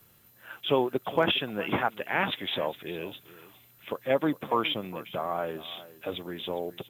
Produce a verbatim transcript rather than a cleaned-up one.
So the question that you have to ask yourself is, for every person that dies as a result